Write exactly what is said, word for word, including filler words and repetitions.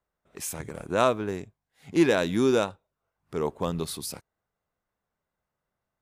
es agradable y le ayuda, pero cuando sus